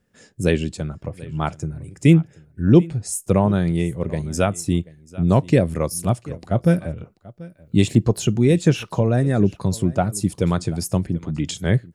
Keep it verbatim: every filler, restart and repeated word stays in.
Zajrzyjcie na profil Marty na LinkedIn lub stronę jej organizacji nokia wrocław kropka p l. Jeśli potrzebujecie szkolenia lub konsultacji w temacie wystąpień publicznych,